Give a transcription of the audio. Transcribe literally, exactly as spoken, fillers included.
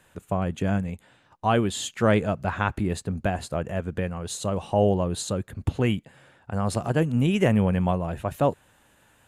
the fire journey, I was straight up the happiest and best I'd ever been. I was so whole. I was so complete. And I was like, I don't need anyone in my life. I felt